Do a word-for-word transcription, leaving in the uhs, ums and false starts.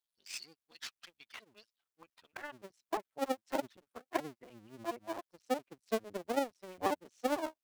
The scene, which to begin with would command respectful attention for anything you might have to say concerning the wares he had to sell.